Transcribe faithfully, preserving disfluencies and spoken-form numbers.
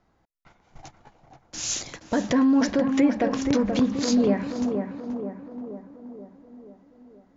Потому что ты так в тупике.